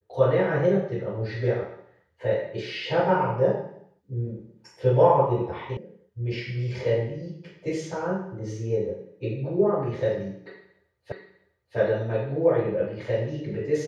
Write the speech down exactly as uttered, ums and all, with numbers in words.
القناعة هنا بتبقى مُشبِعة، فالشبع ده م في بعض الأحيان مش بيخلّيك تسعى لزيادة، الجوع بيخلّيك. ف فلمّا الجوع يبقى بيخلّيك بتس